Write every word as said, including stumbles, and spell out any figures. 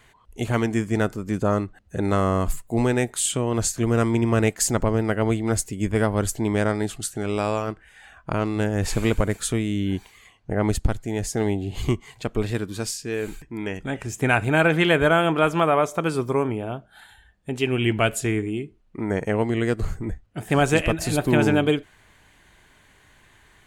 είχαμε τη δυνατότητα να βγούμε έξω, να στείλουμε ένα μήνυμα έξι, να πάμε να κάνουμε γυμναστική δέκα φορές την ημέρα, να ήσουν στην Ελλάδα. Αν ε, σε βλέπαν έξω ή να κάνεις πάρτι αστυνομική και απλά χαιρετούσας σε... Ναι. Στην Αθήνα ρε φίλε, τέραμε πλάσματα πας στα πεζοδρόμια. Δεν γίνουν μπάτσε ήδη. Ναι, εγώ μιλώ για το... Θυμάσαι μια περίπτωση.